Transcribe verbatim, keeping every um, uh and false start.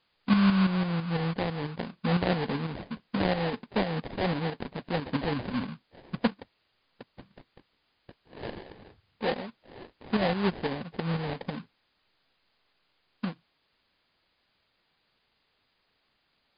嗯，明白明白明白你的意思。那这样在里面把它变成正常。对，很有意思啊，这么来看。